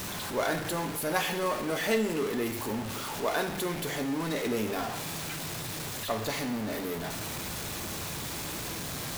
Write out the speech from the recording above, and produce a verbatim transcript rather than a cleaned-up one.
وأنتم فنحن نحن إليكم وأنتم تحنون إلينا أو تحنون إلينا.